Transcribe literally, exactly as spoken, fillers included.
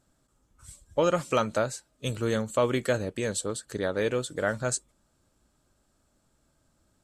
Otras plantas incluyen fábricas de piensos, criaderos, granjas